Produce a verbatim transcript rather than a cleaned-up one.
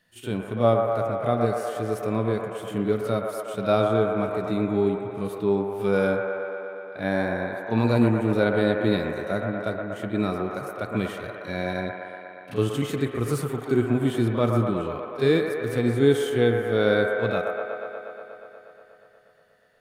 Z czym? Chyba tak naprawdę jak się zastanowię jako przedsiębiorca w sprzedaży, w marketingu i po prostu w, e, w pomaganiu ludziom zarabiania pieniędzy, tak? Tak bym siebie nazwał, tak, tak myślę. E, bo rzeczywiście tych procesów, o których mówisz, jest bardzo dużo. Ty specjalizujesz się w, w podatkach.